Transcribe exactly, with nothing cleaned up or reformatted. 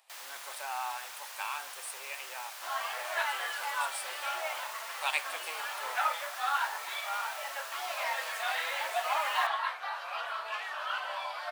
una cosa importante, seria, eh, che non si sente parecchio tempo.